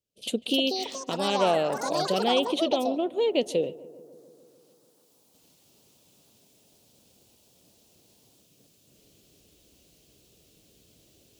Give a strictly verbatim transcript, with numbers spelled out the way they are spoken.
কিছু কি আমার আ অজানাই কিছু ডাউনলোড হয়ে গেছে?